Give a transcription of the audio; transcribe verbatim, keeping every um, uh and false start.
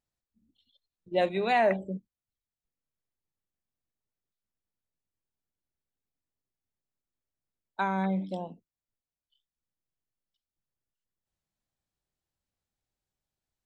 Já viu essa? Ah, então.